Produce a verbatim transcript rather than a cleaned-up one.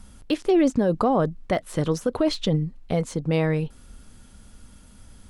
"If there is no God, that settles the question," answered Mary.